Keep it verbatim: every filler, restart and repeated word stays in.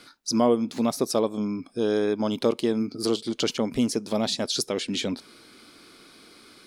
z małym dwunastocalowym monitorkiem z rozdzielczością pięćset dwanaście na trzysta osiemdziesiąt.